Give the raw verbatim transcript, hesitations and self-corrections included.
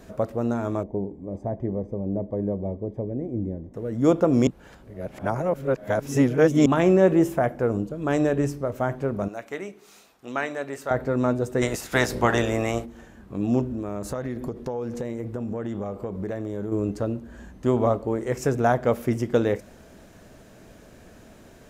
पचपन्न आमाको साठी वर्षभन्दा पहिला भएको छ भने यिनीहरू त यो त माइनर रिस्क फ्याक्टर हुन्छ। माइनर रिस्क फ्याक्टर भन्दाखेरि माइनर रिस्क फ्याक्टरमा जस्तै स्ट्रेस बढी लिने, मुड शरीरको तौल चाहिँ एकदम बढी भएको बिरामीहरू हुन्छन्, त्यो भएको एक्सेस ल्याक अफ फिजिकल